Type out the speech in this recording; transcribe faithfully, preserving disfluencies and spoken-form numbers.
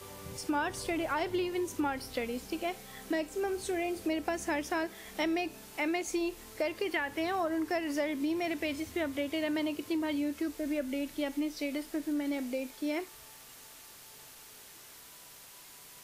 Smart study, I believe in smart studies, ठीक है। Maximum students मेरे पास हर साल M A M S C करके जाते हैं और उनका रिज़ल्ट भी मेरे पेजेस पे अपडेटेड है। मैंने कितनी बार यूट्यूब पे भी अपडेट किया, अपने स्टेटस पे भी मैंने अपडेट किया है।